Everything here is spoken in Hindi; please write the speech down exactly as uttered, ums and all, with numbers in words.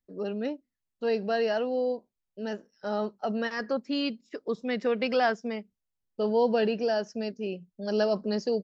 घर में। तो एक बार यार वो मैं अ, अब मैं तो थी छ- उसमें छोटी क्लास में, तो वो बड़ी क्लास में थी, मतलब अपने से